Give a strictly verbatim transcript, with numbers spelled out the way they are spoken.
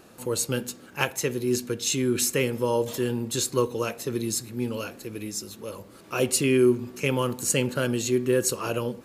enforcement activities, but you stay involved in just local activities and communal activities as well. I too came on at the same time as you did, so I don't